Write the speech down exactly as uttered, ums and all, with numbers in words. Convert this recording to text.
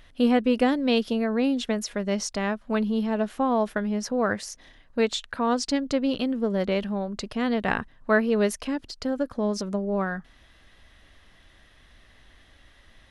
He had begun making arrangements for this step when he had a fall from his horse, which caused him to be invalided home to Canada, where he was kept till the close of the war.